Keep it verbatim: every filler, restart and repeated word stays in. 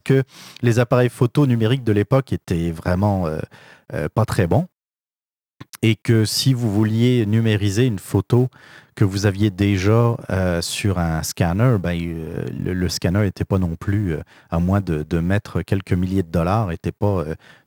que les appareils photo numériques de l'époque étaient vraiment euh, euh, pas très bons et que si vous vouliez numériser une photo que vous aviez déjà euh, sur un scanner, ben, euh, le, le scanner n'était pas non plus, euh, à moins de, de mettre quelques milliers de dollars, n'était pas euh,